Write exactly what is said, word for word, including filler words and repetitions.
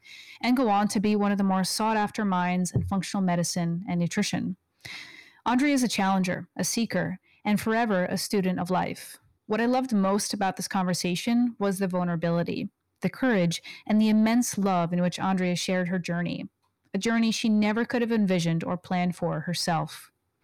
and go on to be one of the more sought-after minds in functional medicine and nutrition. Andre is a challenger, a seeker, and forever a student of life. What I loved most about this conversation was the vulnerability, the courage, and the immense love in which Andrea shared her journey, a journey she never could have envisioned or planned for herself.